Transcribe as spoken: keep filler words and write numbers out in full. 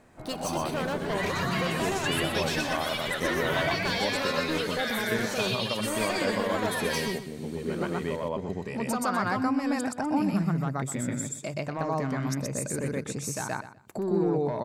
କିଛି କ୍ଷଣ ପରେ mutta samaan aikaan mielestäni on ihan hyvä kysymys, että valtionomisteisissa yrityksissä kuuluuko